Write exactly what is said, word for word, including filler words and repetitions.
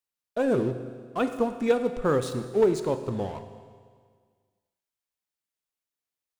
Oh, I thought the other person always got the mark.